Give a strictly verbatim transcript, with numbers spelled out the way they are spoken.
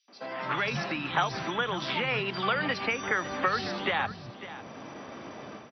Gracie helps little Jade learn to take her first step.